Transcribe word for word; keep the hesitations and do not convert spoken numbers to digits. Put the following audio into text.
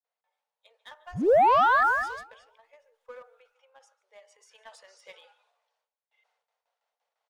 En ambas películas, sus personajes fueron víctimas de asesinos en serie.